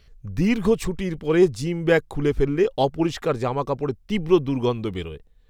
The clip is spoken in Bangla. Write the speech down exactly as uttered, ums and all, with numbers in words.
দীর্ঘ ছুটির পরে জিম ব্যাগ খুলে ফেললে অপরিষ্কার জামাকাপড়ের তীব্র দুর্গন্ধ বেরোয়।